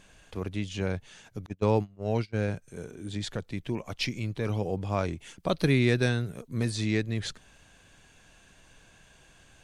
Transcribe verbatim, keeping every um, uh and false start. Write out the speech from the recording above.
tvrdiť, že kto môže získať titul a či Inter ho obhájí. Patrí jeden medzi jedným z